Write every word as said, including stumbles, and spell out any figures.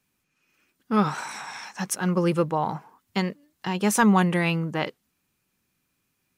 Oh, that's unbelievable. And I guess I'm wondering that